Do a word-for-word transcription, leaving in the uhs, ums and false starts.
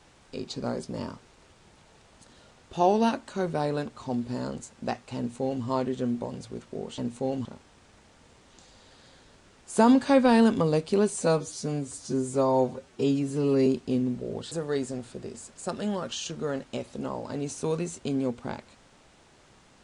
each of those now. Polar covalent compounds that can form hydrogen bonds with water and form water. Some covalent molecular substances dissolve easily in water. There's a reason for this. Something like sugar and ethanol, and you saw this in your prac.